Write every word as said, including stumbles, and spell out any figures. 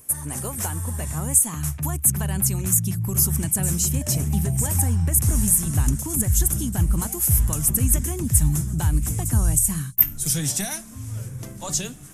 w Banku P K O S A. Płać z gwarancją niskich kursów na całym świecie i wypłacaj bez prowizji banku ze wszystkich bankomatów w Polsce i za granicą. Bank P K O S A. Słyszeliście? O czym?